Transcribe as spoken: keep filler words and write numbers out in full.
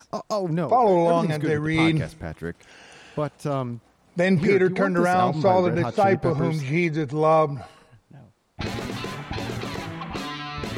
Oh, oh no. Follow along as they read. Podcast, Patrick. But, um... Then here, Peter turned around, saw the disciple whom Jesus loved. No.